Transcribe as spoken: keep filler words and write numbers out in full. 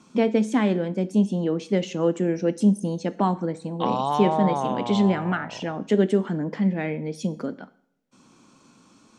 应该在下一轮在进行游戏的时候，就是说进行一些报复的行为、哦、泄愤的行为，这是两码事哦，这个就很能看出来人的性格的。